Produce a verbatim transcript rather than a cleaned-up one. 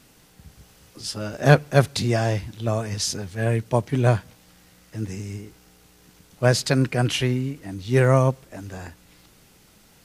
So F D I law is uh, very popular in the Western country and Europe and the